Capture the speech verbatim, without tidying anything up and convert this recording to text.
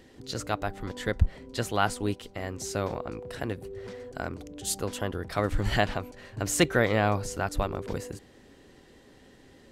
Just got back from a trip just last week, and so I'm kind of um, just still trying to recover from that. I'm, I'm sick right now, so that's why my voice is